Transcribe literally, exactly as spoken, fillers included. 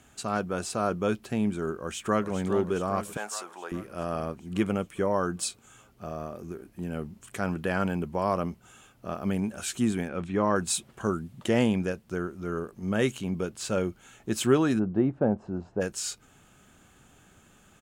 side by side. Both teams are, are struggling a little bit offensively, uh, giving up yards, uh, you know, kind of down in the bottom. Uh, I mean, excuse me, of yards per game that they're they're making. But so it's really the defenses that's